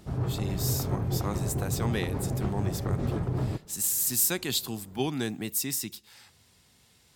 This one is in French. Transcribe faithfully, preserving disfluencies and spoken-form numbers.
J'ai sans hésitation, mais tout le monde est smart. C'est, c'est ça que je trouve beau de notre métier, c'est que